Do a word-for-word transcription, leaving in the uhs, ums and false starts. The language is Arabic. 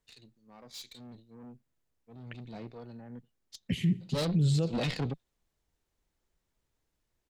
معرفش كام مليون، ولا نجيب لعيبه ولا نعمل، هتلاقي في بالظبط. الاخر بقى